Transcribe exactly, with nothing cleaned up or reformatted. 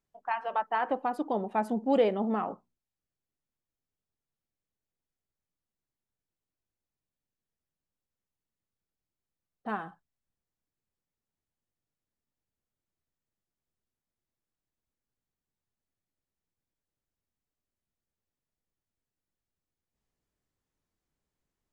No caso, a batata eu faço como? Faço um purê normal. Tá.